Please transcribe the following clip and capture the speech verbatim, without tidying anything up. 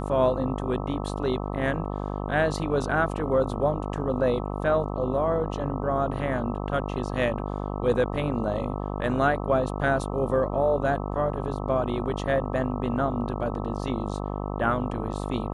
fall into a deep sleep, and, as he was afterwards wont to relate, felt a large and broad hand touch his head where the pain lay, and likewise pass over all that part of his body which had been benumbed by the disease, down to his feet.